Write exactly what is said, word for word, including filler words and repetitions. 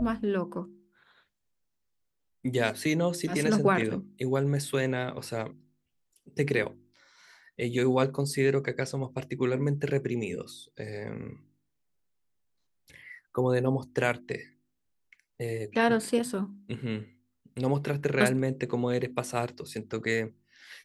más loco. Ya, sí, no, sí Así tiene los sentido. Guardo. Igual me suena, o sea, te creo. Eh, yo igual considero que acá somos particularmente reprimidos, eh, como de no mostrarte, eh, Claro, sí, eso. ujú, no mostrarte No, realmente cómo eres pasa harto. Siento que